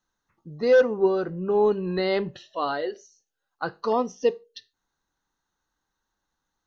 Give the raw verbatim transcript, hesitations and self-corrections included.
There were no named files, a concept